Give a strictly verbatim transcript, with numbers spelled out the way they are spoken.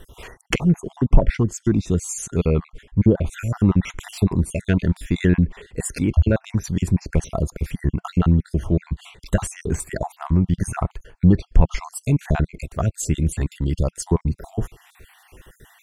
Ganz ohne Popschutz würde ich das äh, nur erfahrenen Sprechern und Sängern empfehlen. Es geht allerdings wesentlich besser als bei vielen anderen Mikrofonen. Das hier ist die Aufnahme, wie gesagt, mit Popschutz, Entfernung etwa zehn Zentimeter zur Mikrofon.